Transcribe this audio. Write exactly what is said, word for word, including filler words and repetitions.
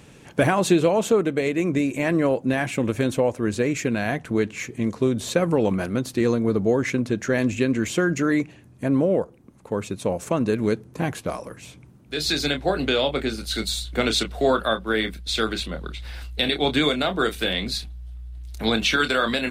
The House is also debating the annual National Defense Authorization Act, which includes several amendments dealing with abortion to transgender surgery and more. Of course, it's all funded with tax dollars. This is an important bill because it's going to support our brave service members, and it will do a number of things. It will ensure that our men and